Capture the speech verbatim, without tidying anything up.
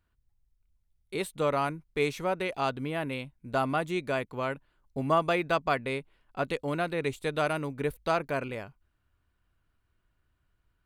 ਇਸ ਦੌਰਾਨ ਪੇਸ਼ਵਾ ਦੇ ਆਦਮੀਆਂ ਨੇ ਦਾਮਾਜੀ ਗਾਇਕਵਾੜ, ਉਮਾਬਾਈ ਦਾਭਾਡੇ ਅਤੇ ਉਹਨਾਂ ਦੇ ਰਿਸ਼ਤੇਦਾਰਾਂ ਨੂੰ ਗ੍ਰਿਫਤਾਰ ਕਰ ਲਿਆ।